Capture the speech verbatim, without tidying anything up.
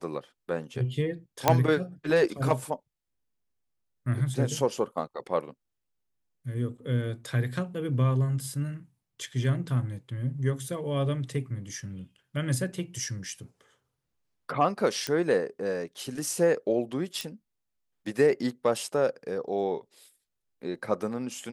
yaptılar bence. Peki Tam tarikat böyle tarik kafa... Hı hı, Sen söyle. sor sor kanka, pardon. E, yok, e, tarikatla bir bağlantısının çıkacağını tahmin ettim mi? Yoksa o adam tek mi düşündün? Ben mesela tek düşünmüştüm. Kanka şöyle, e, kilise olduğu için, bir de ilk başta e, o e, kadının üstüne